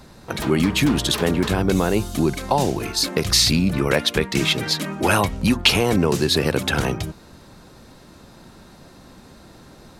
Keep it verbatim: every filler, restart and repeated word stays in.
Where you choose to spend your time and money would always exceed your expectations. Well, you can know this ahead of time.